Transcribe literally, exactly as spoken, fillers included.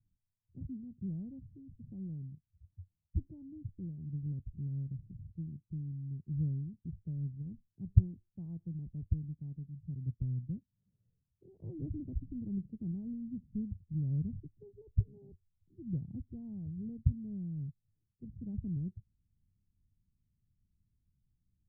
Έχει μια τηλεόραση στο σαλόνι. Και κανείς πλέον δεν βλέπει τηλεόραση αυτή τη ζωή, πιστεύω, από τα άτομα τα οποία είναι κάτω από σαράντα πέντε. Όλοι έχουν κάποιο συνδρομητικό κανάλι, YouTube, τηλεόραση και βλέπουν βιντεάκια, βλέπουν το σειρά στο net.